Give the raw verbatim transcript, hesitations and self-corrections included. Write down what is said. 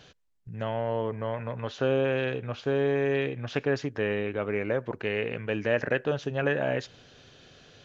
No, no, no, no sé, no sé, no sé qué decirte, Gabriel, ¿eh? Porque en verdad el reto de enseñarle a eso